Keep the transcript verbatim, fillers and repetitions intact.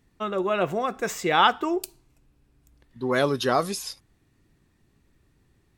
Agora vão até Seattle. Duelo de aves.